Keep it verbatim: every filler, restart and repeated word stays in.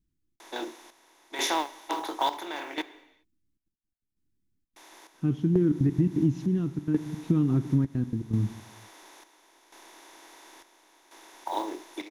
beş altı mermili. Hatırlıyorum. Dedin ismini hatırladım. Şu an aklıma gelmedi bana.